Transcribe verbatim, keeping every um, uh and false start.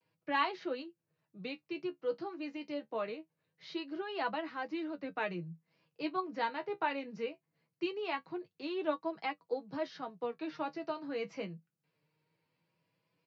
প্রায়শই, ব্যক্তিটি প্রথম ভিজিটের পরে শীঘ্রই আবার হাজির হতে পারেন এবং জানাতে পারেন যে তিনি এখন এইরকম এক অভ্যাস সম্পর্কে সচেতন হয়েছেন।